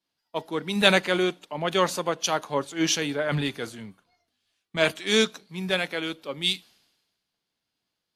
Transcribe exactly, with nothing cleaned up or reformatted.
akkor mindenekelőtt a magyar szabadságharc őseire emlékezünk. Mert ők mindenekelőtt a mi